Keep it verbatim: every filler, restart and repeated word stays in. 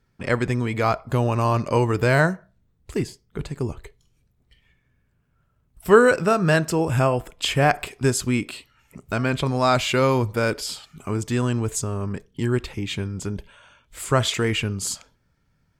everything we got going on over there, please go take a look. For the mental health check this week, I mentioned on the last show that I was dealing with some irritations and frustrations